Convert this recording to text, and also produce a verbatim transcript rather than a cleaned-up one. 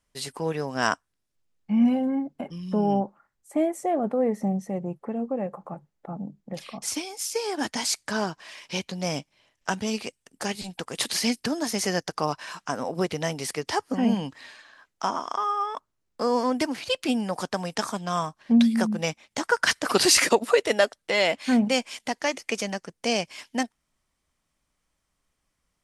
受講料が。えー、えっうん。と、先生はどういう先生でいくらぐらいかかったんですか？先生は確か、えっとね、アメリカ人とか、ちょっとせん、どんな先生だったかは、あの、覚えてないんですけど、多はい。分、ああ、うん、でもフィリピンの方もいたかな。うん。とにかくね、高かったことしか覚えてなくて、はい。で、高いだけじゃなくて、なん